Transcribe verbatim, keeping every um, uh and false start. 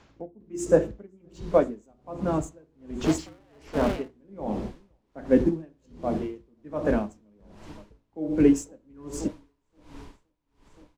Pokud byste v prvním případě za patnáct let měli českých šedesát pět milionů, tak ve druhém případě je to devatenáct milionů. Koupili jste v minulosti